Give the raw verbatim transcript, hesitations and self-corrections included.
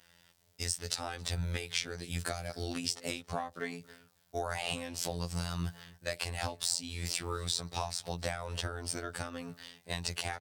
is the time to make sure that you've got at least a property or a handful of them that can help see you through some possible downturns that are coming and to capture